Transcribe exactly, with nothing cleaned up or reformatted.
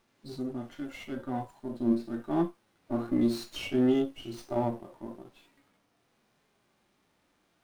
Zobaczywszy go wchodzącego, ochmistrzyni przestała pakować.